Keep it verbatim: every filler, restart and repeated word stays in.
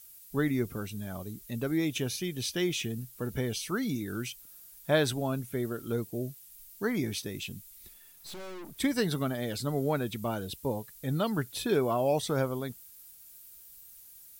radio personality, and W H S C, the station, for the past three years, has one favorite local radio station. So two things I'm going to ask. Number one, that you buy this book. And number two, I'll also have a link